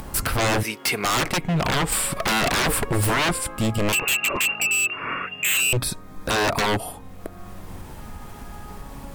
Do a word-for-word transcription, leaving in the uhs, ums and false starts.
quasi Thematiken auf, äh, aufwirft, die die und äh, auch